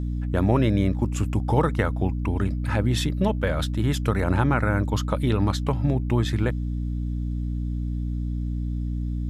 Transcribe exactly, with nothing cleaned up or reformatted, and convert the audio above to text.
ja moni niin kutsuttu korkeakulttuuri hävisi nopeasti historian hämärään, koska ilmasto muuttui sille